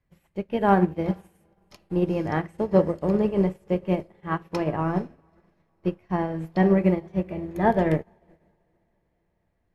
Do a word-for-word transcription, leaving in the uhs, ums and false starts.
stick it on this median axle, but we're only going to stick it halfway on, because then we're going to take another